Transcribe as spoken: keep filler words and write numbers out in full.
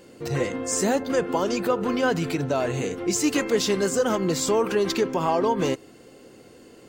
है। सेहत में पानी का बुनियादी किरदार है। इसी के पेश नजर हमने सोल्ट रेंज के पहाड़ों में